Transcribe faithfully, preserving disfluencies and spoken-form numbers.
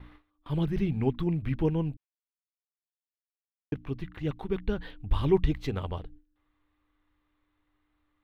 আমাদের এই নতুন বিপণন প্রতিক্রিয়া খুব একটা ভালো ঠেকছে না আমার।